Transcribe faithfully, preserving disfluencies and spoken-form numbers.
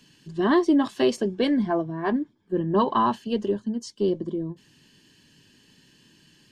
It woansdei noch feestlik binnenhelle waarden, wurde no ôffierd rjochting it skeabedriuw.